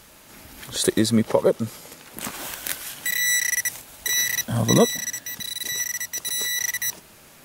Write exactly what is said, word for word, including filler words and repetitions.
Stick these in my pocket and have a look.